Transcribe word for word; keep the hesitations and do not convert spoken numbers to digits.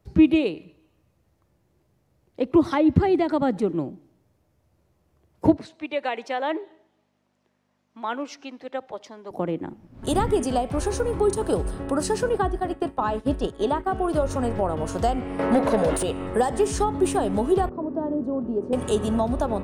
স্পিডে একটু হাইফাই দেখাবার জন্য খুব স্পিডে গাড়ি চালান, মানুষ কিন্তু এটা পছন্দ করে না। এর আগে জেলায় প্রশাসনিক বৈঠকেও প্রশাসনিক আধিকারিকদের পায়ে হেঁটে এলাকা পরিদর্শনের পরামর্শ দেন মুখ্যমন্ত্রী। রাজ্যের সব বিষয়ে মহিলা ক্ষমতায়নে জোর দিয়েছেন এই দিন মমতা।